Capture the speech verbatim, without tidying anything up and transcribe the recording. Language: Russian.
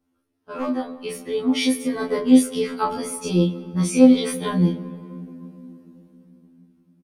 Родом из преимущественно тамильских областей на севере страны.